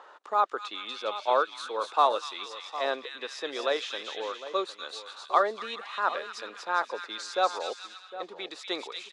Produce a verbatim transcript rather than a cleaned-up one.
Properties of arts or policy, and dissimulation or closeness are indeed habits and faculties several and to be distinguished.